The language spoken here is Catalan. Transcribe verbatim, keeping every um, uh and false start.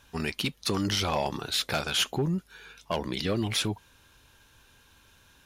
Un equip d'onze homes cadascun, el millor en el seu